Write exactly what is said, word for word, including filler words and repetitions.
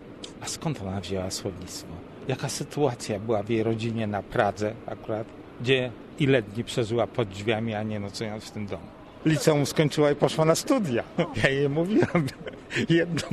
A skąd ona wzięła słownictwo? Jaka sytuacja była w jej rodzinie na Pradze akurat, gdzie ile dni przeżyła pod drzwiami, a nie nocując w tym domu? Liceum skończyła i poszła na studia. Ja jej mówiłem jedno